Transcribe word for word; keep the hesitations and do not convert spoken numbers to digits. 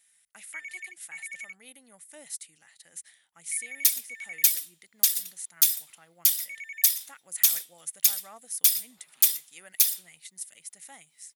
I frankly confess that on reading your first two letters, I seriously supposed that you did not understand what I wanted. That was how it was that I rather sought an interview with you and explanations face to face.